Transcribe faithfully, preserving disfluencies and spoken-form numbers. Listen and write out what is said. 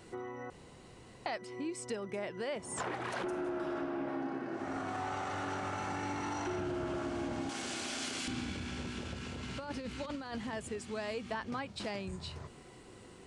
You still get this. But if one man has his way, that might change.